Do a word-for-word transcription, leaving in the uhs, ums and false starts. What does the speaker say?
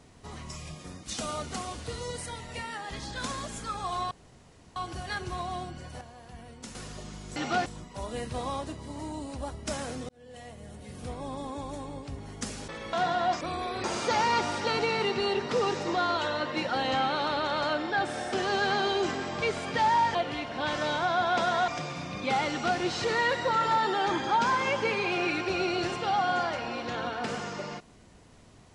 Chantons tous en chœur les chansons de la montagne, en rêvant de pouvoir peindre l'air du vent. Seslenir bir kurtma bir ayağa nasıl ister kara. Gel barışık olalım haydi.